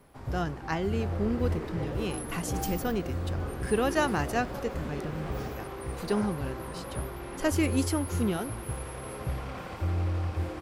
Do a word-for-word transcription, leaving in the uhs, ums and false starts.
알리 봉고 대통령이 다시 재선이 됐죠. 그러자마자 쿠데타가 일어난 겁니다. 부정선거라는 것이죠. 사실 이천구 년